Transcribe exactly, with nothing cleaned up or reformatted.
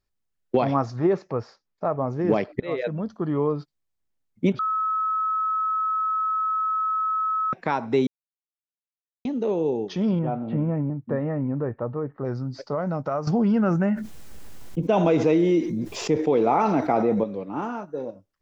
Uai. Umas vespas, sabe? Umas vespas. Uai, credo. É muito curioso. Então, cadeia ainda? Ou... Tinha, não... tinha ainda, tem ainda. Tá doido? Eles não destroem, não. Tá as ruínas, né? Então, mas aí você foi lá na cadeia abandonada?